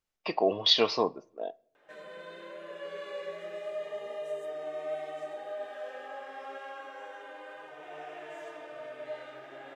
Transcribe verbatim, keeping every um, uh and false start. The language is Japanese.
結構面白そうですね。